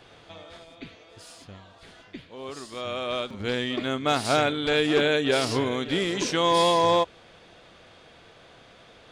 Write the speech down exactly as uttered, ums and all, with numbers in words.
غربت بین محله یهودی شد